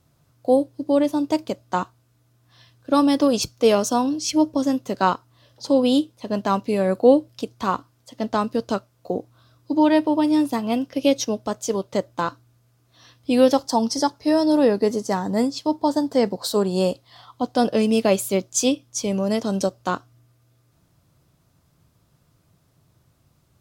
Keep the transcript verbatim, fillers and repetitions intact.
고 후보를 선택했다. 그럼에도 이십 대 여성 십오 퍼센트가 소위 작은 따옴표 열고 기타 작은 따옴표 닫고 후보를 뽑은 현상은 크게 주목받지 못했다. 비교적 정치적 표현으로 여겨지지 않은 십오 퍼센트의 목소리에 어떤 의미가 있을지 질문을 던졌다.